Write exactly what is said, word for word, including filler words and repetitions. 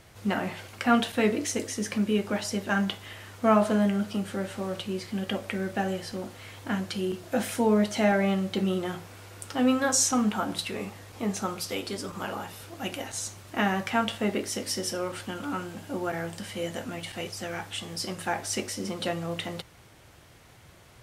No, counterphobic sixes can be aggressive and, rather than looking for authorities, can adopt a rebellious or anti-authoritarian demeanour. I mean, that's sometimes true in some stages of my life, I guess. Uh, counterphobic sixes are often unaware of the fear that motivates their actions. In fact, sixes in general tend to